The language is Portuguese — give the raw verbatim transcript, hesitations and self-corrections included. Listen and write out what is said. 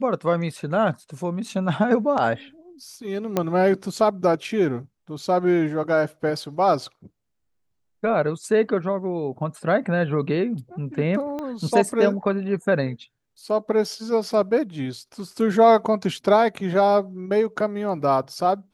Bora, tu vai me ensinar? Se tu for me ensinar, eu baixo. Ensino, mano, mas tu sabe dar tiro? Tu sabe jogar F P S básico? Cara, eu sei que eu jogo Counter-Strike, né? Joguei um tempo. Então Não só, sei se tem pre- alguma coisa diferente. só precisa saber disso. Tu, tu joga Counter-Strike já meio caminho andado, sabe?